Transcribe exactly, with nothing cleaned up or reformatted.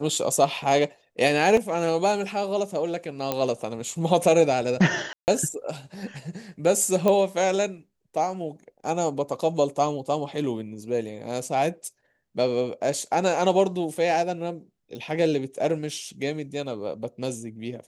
مش اصح حاجه، يعني عارف انا لو بعمل حاجه غلط هقول لك انها غلط، انا مش معترض على ده. بس بس هو فعلا طعمه، انا بتقبل طعمه، طعمه حلو بالنسبه لي. يعني انا ساعات ما ببقاش، انا انا برضو في عاده ان انا الحاجه اللي بتقرمش جامد دي انا ب- بتمزج بيها.